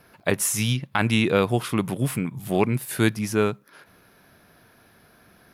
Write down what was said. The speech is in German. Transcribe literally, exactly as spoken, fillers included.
als sie an die äh, Hochschule berufen wurden für diese